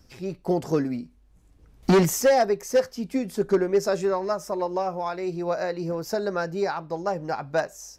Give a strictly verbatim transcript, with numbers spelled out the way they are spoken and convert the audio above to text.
crie contre lui. Il sait avec certitude ce que le messager d'Allah sallallahu alayhi wa alihi wa sallam a dit à Abdullah ibn Abbas.